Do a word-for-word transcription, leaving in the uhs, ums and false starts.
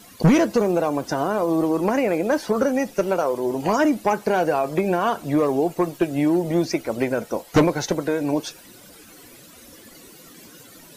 வீரத்துறந்தரா மச்சான் ஒரு ஒரு மாதிரி எனக்கு என்ன சொல்றேன்னே தெரியலடா. ஒரு ஒரு மாதிரி பாட்டுறாது அப்படின்னா you are open to new music அப்படின்னு அர்த்தம். ரொம்ப கஷ்டப்பட்டு நோட்ஸ்